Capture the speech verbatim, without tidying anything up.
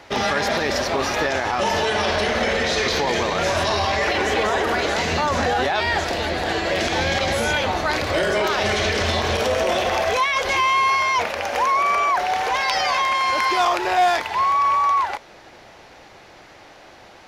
First place is supposed to stay at our house before Willis. Oh, really? Yep. Yeah, Nick! Let's go, Nick!